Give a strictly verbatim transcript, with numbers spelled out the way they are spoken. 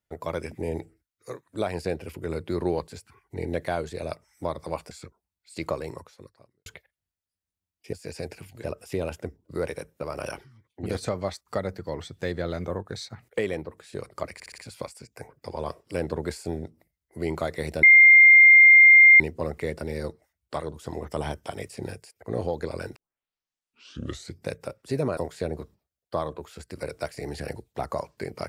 kartit, niin lähin sentrifugi löytyy Ruotsista, niin ne käy siellä vartavastassa sikalingoksi sanotaan myöskin. Siellä sentrifugi siellä sitten pyöritettävänä. Ja Mutta se on vasta kadettikoulussa, että ei vielä lentorukissa? Ei lentorukissa, joo. Kadettikoulussa vasta sitten tavallaan lentorukissa vinkai kehitän niin paljon keitä, niin ei ole tarkoituksenmukaista lähettää niitä sinne, että sitten kun ne on hookilla lentää. Sinne sitten, että sitä mä onko siellä niin tarkoituksesti vedetäänkö ihmisiä niin blackouttiin tai